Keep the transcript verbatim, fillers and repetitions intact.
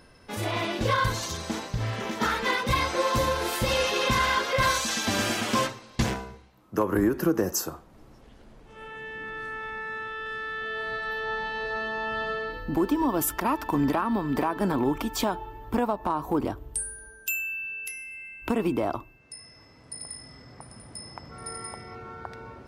Dobro jutro, deco. Budimo vas kratkom dramom Dragana Lukića Prva pahulja. Prvi deo.